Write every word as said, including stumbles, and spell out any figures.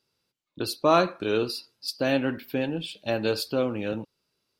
Despite this, Standard Finnish and Estonian